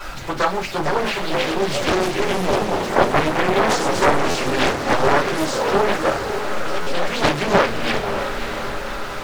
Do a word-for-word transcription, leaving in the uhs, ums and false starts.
Потому что больше ничего сделать не могут. Они прекрасно сами себе наладили столько, что делать не было.